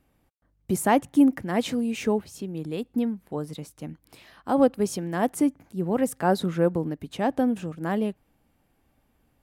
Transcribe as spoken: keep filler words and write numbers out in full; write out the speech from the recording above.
Писать Кинг начал еще в семилетнем возрасте, а вот в восемнадцать его рассказ уже был напечатан в журнале